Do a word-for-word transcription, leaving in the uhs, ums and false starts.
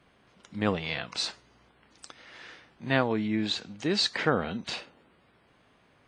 milliamps. Now we'll use this current